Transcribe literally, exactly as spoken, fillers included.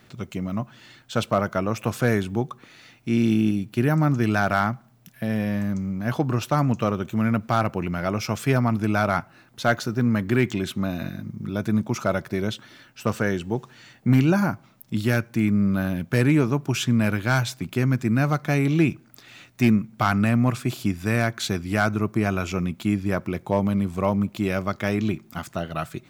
το κείμενο, σας παρακαλώ, στο Facebook. Η κυρία Μανδυλαρά, ε, έχω μπροστά μου τώρα το κείμενο, είναι πάρα πολύ μεγάλο, Σοφία Μανδυλαρά, ψάξτε την με γκρίκλις, με λατινικούς χαρακτήρες στο Facebook, μιλά για την ε, περίοδο που συνεργάστηκε με την Εύα Καηλή, την πανέμορφη, χυδαία, ξεδιάντροπη, αλαζονική, διαπλεκόμενη, βρώμικη Εύα Καηλή. Αυτά γράφει